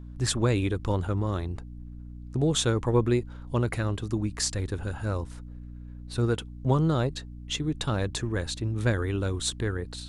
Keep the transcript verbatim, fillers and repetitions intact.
This weighed upon her mind, the more so probably on account of the weak state of her health, so that one night she retired to rest in very low spirits.